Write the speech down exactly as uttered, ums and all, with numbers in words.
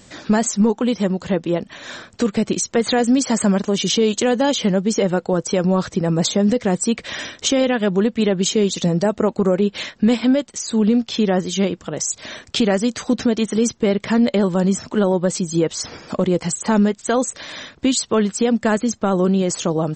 მას მოკლით ემუქრებიან. თურქეთის სპეცრაზმი სასამართლოში შეიჭრა და შენობის ევაკუაცია მოახდინა მას შემდეგ, რაც იქ შეერაღებული პირები შეიჭრნენ და პროკურორი მეჰმედ სულიმ ქირაზი შეიპყრეს. ქირაზი თხუთმეტი წლის ბერქან ელვანის მკვლელობას იძიებს. ორი ათას ცხრამეტ წელს ბიჭს პოლიციამ გაზის ბალონი ესროლა.